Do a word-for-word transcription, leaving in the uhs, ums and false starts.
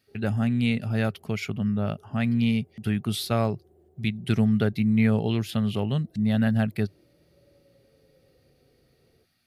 hangi hayat koşulunda, hangi duygusal bir durumda dinliyor olursanız olun, dinleyen herkes